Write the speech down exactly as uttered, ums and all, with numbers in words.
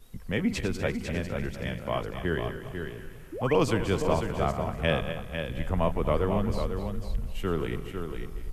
Maybe just I can't understand Father, period. period. Well, those are just off the top of my head. Did you come up with other ones? Surely, surely.